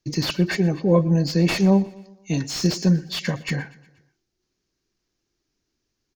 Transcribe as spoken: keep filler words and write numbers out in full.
A description of organizational and system structure.